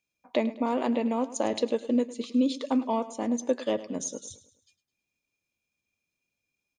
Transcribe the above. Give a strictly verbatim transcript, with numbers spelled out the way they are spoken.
Grabdenkmal an der Nordseite befindet sich nicht am Ort seines Begräbnisses.